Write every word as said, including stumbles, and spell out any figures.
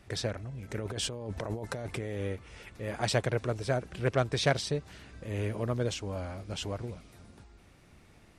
que ser, non? E creo que eso provoca que eh, haxa que replantexar, replantexarse eh, o nome da súa, da súa rúa.